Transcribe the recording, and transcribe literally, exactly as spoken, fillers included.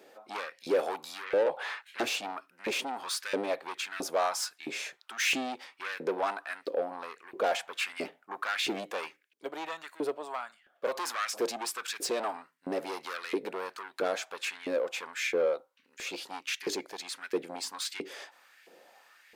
je Jeho dílo. Naším dnešním hostem, jak většina z vás již tuší, je the one and only Lukáš Pečeně. Lukáši, vítej. Dobrý den, děkuji za pozvání. Pro ty z vás, kteří byste přeci jenom nevěděli, kdo je to Lukáš Pečeně, o čemž všichni čtyři, kteří jsme teď v místnosti,